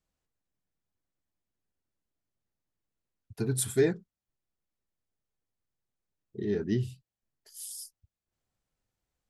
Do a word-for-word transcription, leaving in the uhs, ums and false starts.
منطقة صوفيا. هي دي.